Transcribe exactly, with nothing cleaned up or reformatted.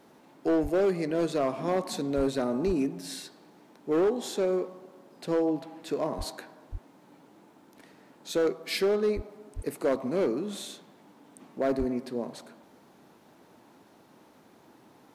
although He knows our hearts and knows our needs, we're also told to ask. So surely, if God knows, why do we need to ask?